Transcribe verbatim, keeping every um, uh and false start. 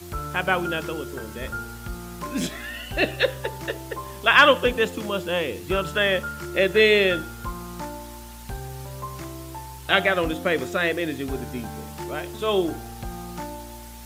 How about we not throw it to him, Dak? Like, I don't think that's too much to ask. You understand? And then I got on this paper, same energy with the defense, right? So